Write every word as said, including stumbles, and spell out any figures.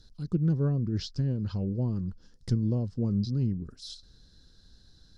I could never understand how one can love one's neighbors.